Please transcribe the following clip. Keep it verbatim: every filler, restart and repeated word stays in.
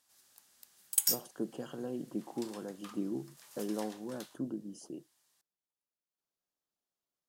Lorsque Carley découvre la vidéo, elle l'envoie à tout le lycée.